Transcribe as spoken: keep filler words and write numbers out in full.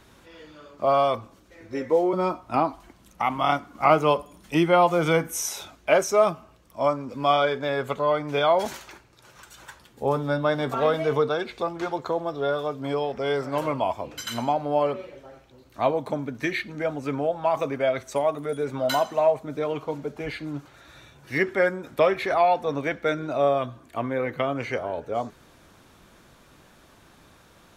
Äh, die Bohnen, ja, also ich werde es jetzt essen und meine Freunde auch. Und wenn meine Freunde von Deutschland wiederkommen, werden wir das nochmal machen. Dann machen wir mal aber Competition, wie wir sie morgen machen. Die werde ich sagen, wie das morgen abläuft mit der Competition. Rippen deutsche Art und Rippen äh, amerikanische Art. Ja.